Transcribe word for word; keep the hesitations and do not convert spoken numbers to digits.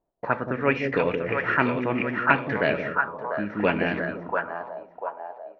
Cafodd yr rheithgor ei hanfon i'r Hydref dydd Gwener.